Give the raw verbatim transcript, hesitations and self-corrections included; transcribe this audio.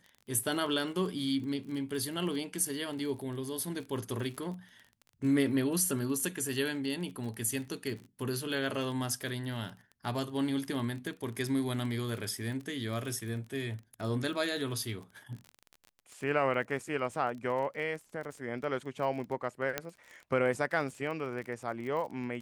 están hablando y me, me impresiona lo bien que se llevan. Digo, como los dos son de Puerto Rico, me, me gusta, me gusta que se lleven bien y como que siento que por eso le he agarrado más cariño a, a Bad Bunny últimamente, porque es muy buen amigo de Residente y yo a Residente, a donde él vaya, yo lo sigo. Sí, la verdad que sí, o sea, yo este Residente lo he escuchado muy pocas veces, pero esa canción desde que salió me